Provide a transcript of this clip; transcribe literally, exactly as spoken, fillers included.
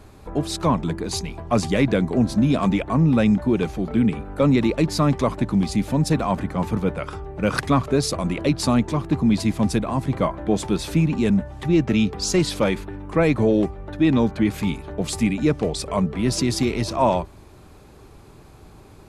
of skadelik is nie. As jy dink ons nie aan die aanlyn kode voldoen nie, kan jy die Uitsaai Klagtekommissie van Suid-Afrika verwittig. Rig klagtes aan die Uitsaai Klagtekommissie van Suid-Afrika, posbus vier een twee drie ses vyf, Craig Hall twee nul twee vier, of stuur 'n e-pos aan b c c s a